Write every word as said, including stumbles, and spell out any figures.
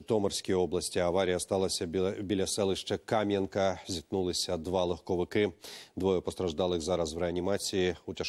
Житомирській області аварія сталася біля, біля селища Кам'янка. Зіткнулися два легковики. Двоє постраждалих зараз в реанімації. У тяжкому